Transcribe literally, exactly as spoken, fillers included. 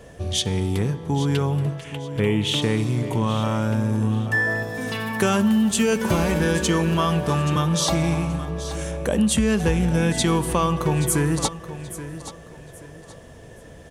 谁也不用被谁管。感觉快乐就忙东忙西，感觉累了就放空自己。